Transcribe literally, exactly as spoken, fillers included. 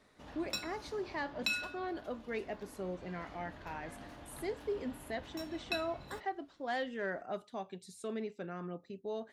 We actually have a ton of great episodes in our archives. Since the inception of the show, I've had the pleasure of talking to so many phenomenal people,